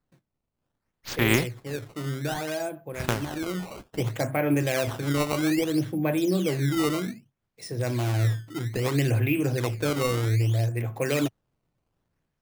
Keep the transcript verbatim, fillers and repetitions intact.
Sí. Eh, fue fundada por alemanes que escaparon de la Segunda Guerra Mundial en un submarino, lo hundieron, que se llama, te venden los libros de la historia de, la, de los colonos